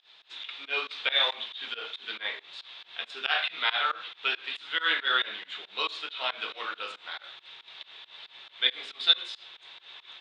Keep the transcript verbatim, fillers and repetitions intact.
notes bound to the to the names. And so that can matter, but it's very, very unusual. Most of the time, the order doesn't matter. Making some sense?